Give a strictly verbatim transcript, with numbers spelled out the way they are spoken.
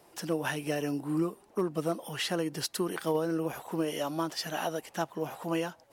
tana waxay gaareen guulo dhul badan oo shalay dastuur iyo qawaaniin lagu xukumay ee maanta shariicada kitaabka lagu xukumaya